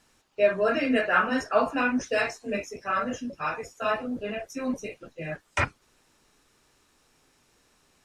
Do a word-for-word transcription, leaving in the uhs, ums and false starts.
Er wurde in der damals auflagenstärksten mexikanischen Tageszeitung Redaktionssekretär.